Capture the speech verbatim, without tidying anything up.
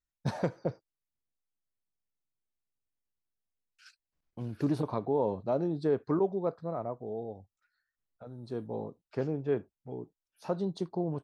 음, 둘이서 가고 나는 이제 블로그 같은 건 안 하고 나는 이제 뭐 걔는 이제 뭐 사진 찍고 뭐